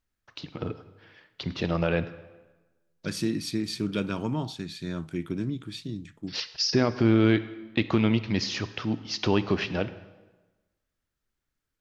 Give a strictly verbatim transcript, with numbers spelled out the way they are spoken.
qui me, qui me tiennent en haleine. Bah, c'est c'est- c'est au-delà d'un roman, c'est c'est un peu économique aussi, du coup. C'est un peu économique, mais surtout historique au final.